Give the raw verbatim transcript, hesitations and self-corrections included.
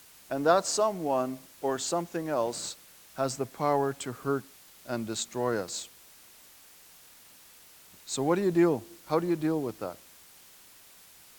And that someone or something else has the power to hurt and destroy us. So what do you deal? How do you deal with that?